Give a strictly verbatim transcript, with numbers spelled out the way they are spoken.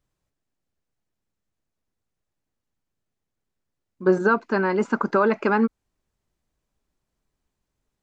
بالظبط، انا لسه كنت اقول لك كمان.